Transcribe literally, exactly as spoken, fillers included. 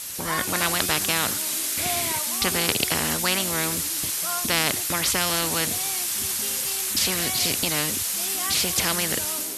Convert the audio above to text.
when I went back out to the uh, waiting room, that Marcella would, she would, she, you know, she'd tell me that